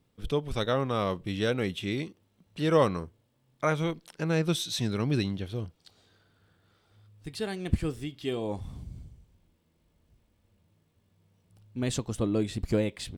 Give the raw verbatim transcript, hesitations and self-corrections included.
αυτό που θα κάνω να πηγαίνω εκεί, πληρώνω. Άρα αυτό ένα είδος συνδρομή δεν είναι και αυτό. Δεν ξέρω αν είναι πιο δίκαιο μέσω κοστολόγηση, πιο έξυπνο.